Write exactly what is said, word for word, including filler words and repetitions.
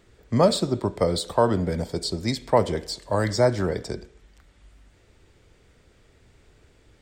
Most of the proposed carbon benefits of these projects are exaggerated.